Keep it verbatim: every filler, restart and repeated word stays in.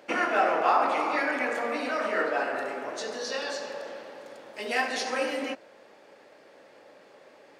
You hear about Obamacare. You're hearing it from me. You don't hear about it anymore. It's a disaster. And you have this great indication.